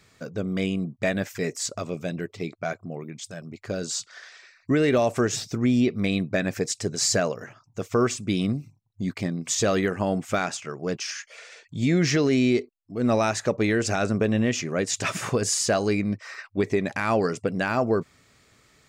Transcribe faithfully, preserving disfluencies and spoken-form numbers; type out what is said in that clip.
the main benefits of a vendor take-back mortgage then, because really it offers three main benefits to the seller. The first being you can sell your home faster, which usually in the last couple of years hasn't been an issue, right? Stuff was selling within hours, but now we're